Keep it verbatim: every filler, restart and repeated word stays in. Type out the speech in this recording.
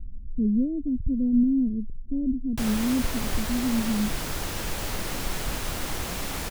For years after their marriage, Ed had allowed her to be with him.